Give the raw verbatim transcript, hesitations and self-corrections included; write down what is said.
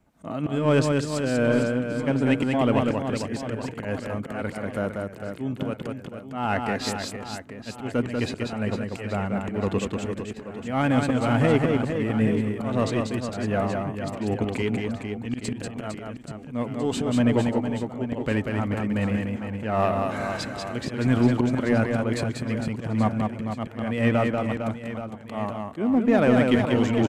No joo, ja siis mikä nyt ennenkin maalivahti-vahtisesti on tärkeää, että tuntuu, että pää kestää. Että kun sitä keskellä ei ole vähän pudotus, niin aina jos on vähän heikompi, niin osasi itse ja luukut kiinni. Nyt sitten no plussilla meni koko pelit vähän mitä meni. Ja oliko siellä niin runkuria, että oliko se ihan nappi, niin ei välttämättä. Kyllä mä vielä jotenkin uskon,